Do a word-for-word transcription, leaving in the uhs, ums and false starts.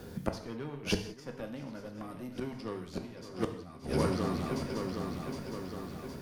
Parce que là, je sais que cette année, on avait demandé deux jerseys à ces gens.